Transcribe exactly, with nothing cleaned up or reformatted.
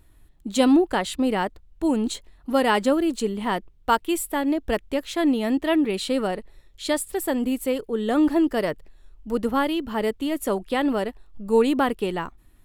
जम्मू काश्मीरात पूंछ व राजौरी जिल्ह्यात पाकिस्तानने प्रत्यक्ष नियंत्रण रेषेवर शस्त्रसंधीचे उल्लंघन करत बुधवारी भारतीय चौक्यांवर गोळीबार केला.